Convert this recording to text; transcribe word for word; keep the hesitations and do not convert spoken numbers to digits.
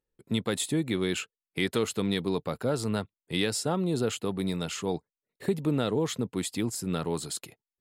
не подстегиваешь, и то, что мне было показано, я сам ни за что бы не нашел, хоть бы нарочно пустился на розыски.